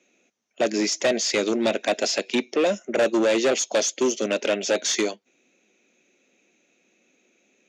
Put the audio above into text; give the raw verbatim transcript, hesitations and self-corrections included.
L'existència d'un mercat assequible redueix els costos d'una transacció.